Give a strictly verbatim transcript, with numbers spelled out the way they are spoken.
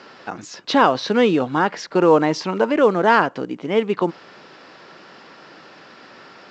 Ciao, sono io, Max Corona, e sono davvero onorato di tenervi con